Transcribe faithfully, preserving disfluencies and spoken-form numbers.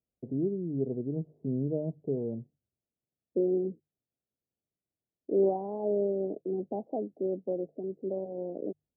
repetir y repetir infinitamente, weón. Sí. Igual me pasa que, por ejemplo,